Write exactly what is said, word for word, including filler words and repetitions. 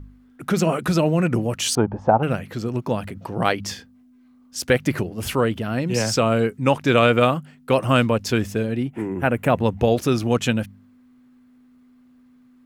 because I because I wanted to watch Super Saturday because it looked like a great spectacle, the three games. Yeah. So knocked it over, got home by two thirty, mm. had a couple of bolters watching a